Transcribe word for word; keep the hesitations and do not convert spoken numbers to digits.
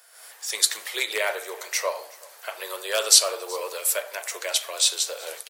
things completely out of your control happening on the other side of the world that affect natural gas prices that are